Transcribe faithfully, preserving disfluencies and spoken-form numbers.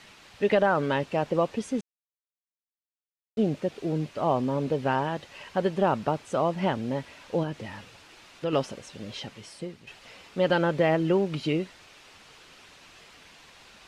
brukade anmärka att det var precis inte ett ont anande värld hade drabbats av henne och Adele. Då låtsades Venetia bli sur, medan Adele log djupt.